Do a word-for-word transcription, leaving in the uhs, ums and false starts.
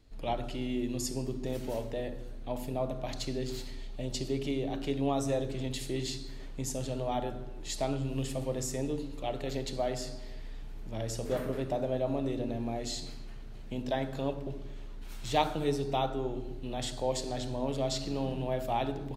Claro que no segundo tempo, até ao final da partida, a gente vê que aquele um a zero que a gente fez em São Januário está nos, nos favorecendo. Claro que a gente vai, vai saber aproveitar da melhor maneira, né? Mas entrar em campo já com o resultado nas costas, nas mãos, eu acho que não, não é válido.